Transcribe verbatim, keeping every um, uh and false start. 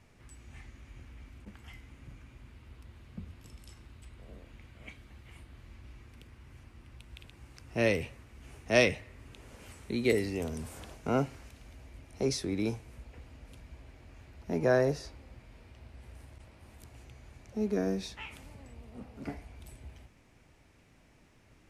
Hey, hey, what are you guys doing, huh? Hey, sweetie. Hey, guys. Hey, guys.